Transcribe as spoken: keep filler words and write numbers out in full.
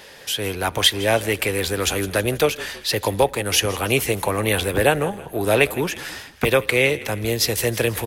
La posibilidad de que desde los ayuntamientos se convoquen o se organicen colonias de verano, udalekus, pero que también se centren